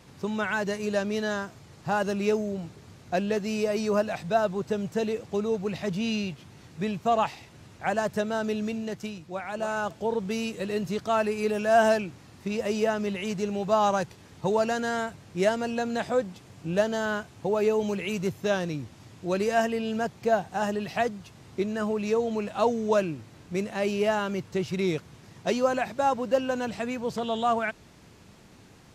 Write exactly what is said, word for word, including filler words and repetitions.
ثم عاد إلى منى هذا اليوم الذي أيها الأحباب تمتلئ قلوب الحجيج بالفرح على تمام المنة وعلى قرب الانتقال إلى الأهل في أيام العيد المبارك. هو لنا يا من لم نحج، لنا هو يوم العيد الثاني، ولأهل المكة أهل الحج إنه اليوم الأول من أيام التشريق. أيها الأحباب، دلنا الحبيب صلى الله عليه وسلم